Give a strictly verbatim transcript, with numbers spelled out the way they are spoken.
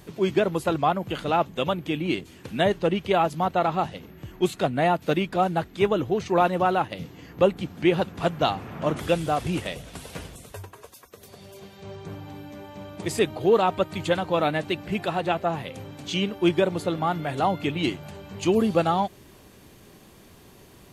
Uyghur मुसलमानों के खिलाफ दमन के लिए नए तरीके आजमाता रहा है। उसका नया तरीका न केवल होश उड़ाने वाला है बल्कि बेहद भद्दा और गंदा भी है। इसे घोर आपत्तिजनक और अनैतिक भी कहा जाता है। चीन उइगर मुसलमान महिलाओं के लिए जोड़ी बनाओ